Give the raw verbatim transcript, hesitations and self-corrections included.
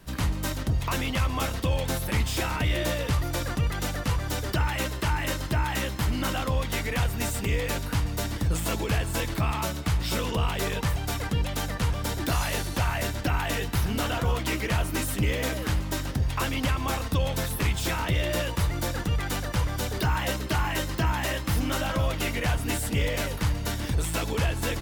А меня марток встречает. Тает, тает, тает на дороге грязный снег. Загулять зэка желает. Тает, тает, тает на дороге грязный снег. А меня марток встречает. Тает, тает, тает на дороге грязный снег. Загулять зэка